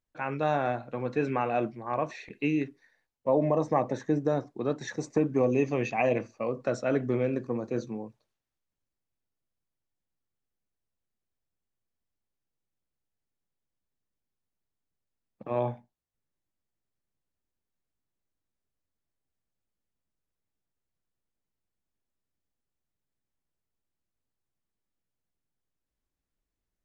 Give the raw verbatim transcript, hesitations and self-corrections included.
عندها روماتيزم على القلب، معرفش ايه. واول مره اسمع التشخيص ده، وده تشخيص طبي ولا ايه؟ فمش عارف، فقلت اسالك بما انك روماتيزم برضه. اه.